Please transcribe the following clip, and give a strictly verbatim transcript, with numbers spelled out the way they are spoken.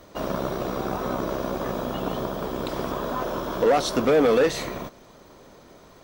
Well, that's the burner lit.